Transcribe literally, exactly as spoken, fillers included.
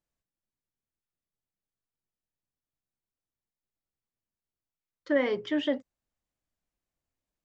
对，就是